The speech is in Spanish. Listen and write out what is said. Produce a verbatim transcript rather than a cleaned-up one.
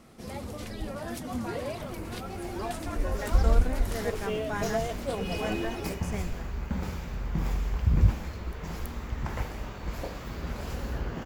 La torre de la campana se encuentra exenta.